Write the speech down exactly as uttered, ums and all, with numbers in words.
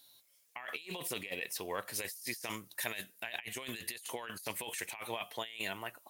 are able to get it to work, because I see some kind of I, I joined the Discord and some folks are talking about playing, and I'm like,